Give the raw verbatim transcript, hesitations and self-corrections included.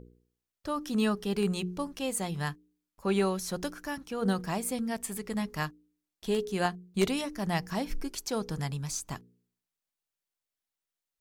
当期における日本経済は雇用・所得環境の改善が続く中、景気は緩やかな回復基調となりました。